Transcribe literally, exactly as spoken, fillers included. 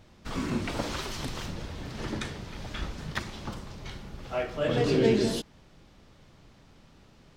I pledge allegiance